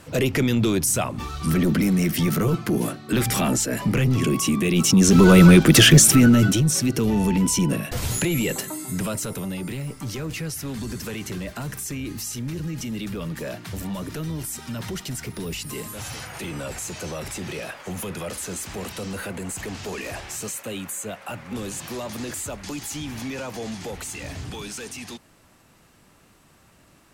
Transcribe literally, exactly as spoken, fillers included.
рекомендует сам. Влюбленные в Европу? Люфтханза. Бронируйте и дарите незабываемое путешествие на День Святого Валентина. Привет! двадцатого ноября я участвую в благотворительной акции «Всемирный день ребенка» в Макдоналдс на Пушкинской площади. тринадцатого октября во Дворце спорта на Ходынском поле состоится одно из главных событий в мировом боксе. Бой за титул